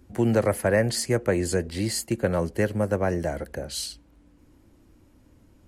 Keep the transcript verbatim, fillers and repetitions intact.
Punt de referència paisatgístic en el terme de Vall d'Arques.